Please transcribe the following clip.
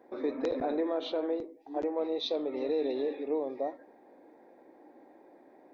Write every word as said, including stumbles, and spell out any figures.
ufite andi mashami harimo n'ishami riherereye i Runda